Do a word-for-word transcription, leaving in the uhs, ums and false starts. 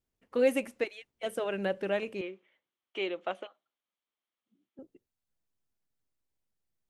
con esa experiencia sobrenatural que, que le pasó.